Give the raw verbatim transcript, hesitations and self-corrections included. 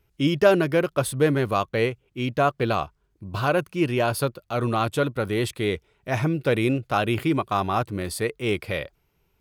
ایٹا نگر قصبے میں واقع ایٹا قلعہ، بھارت کی ریاست اروناچل پردیش کے اہم ترین تاریخی مقامات میں سے ایک ہے۔